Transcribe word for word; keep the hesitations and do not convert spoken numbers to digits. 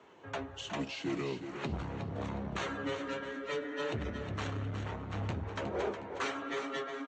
Switch it up.